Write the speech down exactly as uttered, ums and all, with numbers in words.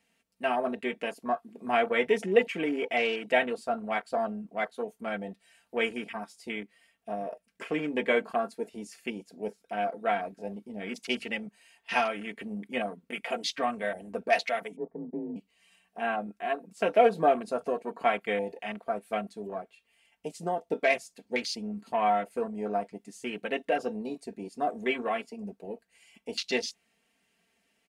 No, I want to do it this my, my way. There's literally a Daniel-san wax on, wax off moment where he has to uh, clean the go-karts with his feet with uh, rags, and you know he's teaching him how you can you know become stronger and the best driver you can be. Um, and so those moments I thought were quite good and quite fun to watch. It's not the best racing car film you're likely to see, but it doesn't need to be. It's not rewriting the book. It's just